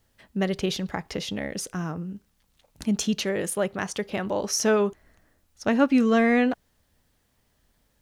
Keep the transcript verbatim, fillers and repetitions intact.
meditation practitioners um, and teachers like Master Campbell. So, so I hope you learn